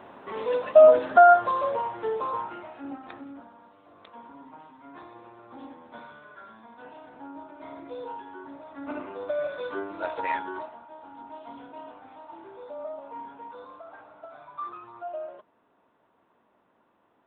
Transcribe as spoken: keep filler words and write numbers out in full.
Left hand.